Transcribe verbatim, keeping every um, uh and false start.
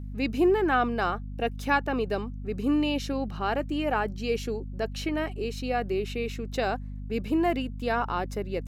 विभिन्ननाम्ना प्रख्यातमिदं विभिन्नेषु भारतीयराज्येषु दक्षिण एशियादेशेषु च विभिन्नरीत्या आचर्यते।